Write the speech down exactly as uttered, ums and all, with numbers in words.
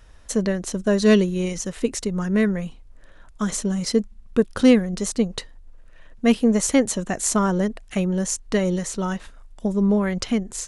Incidents of those early years are fixed in my memory, isolated but clear and distinct, making the sense of that silent, aimless, dayless life all the more intense.